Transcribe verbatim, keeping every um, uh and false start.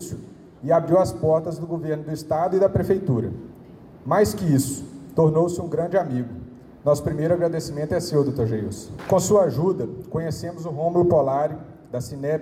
e abriu as portas do governo do Estado e da Prefeitura. Mais que isso, tornou-se um grande amigo. Nosso primeiro agradecimento é seu, doutor Geilson. Com sua ajuda, conhecemos o Rômulo Polari, da Cinep,